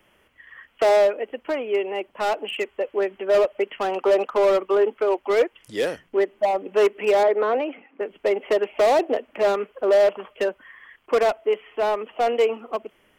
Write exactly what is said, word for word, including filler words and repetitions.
So it's a pretty unique partnership that we've developed between Glencore and Bloomfield Group. Yeah. With um, V P A money that's been set aside, and it um, allows us to put up this um, funding op-